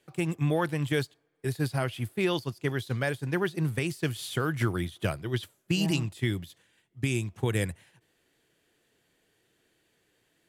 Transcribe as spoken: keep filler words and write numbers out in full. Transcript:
talking more than just, this is how she feels, let's give her some medicine. There was invasive surgeries done. There was feeding yeah. tubes being put in.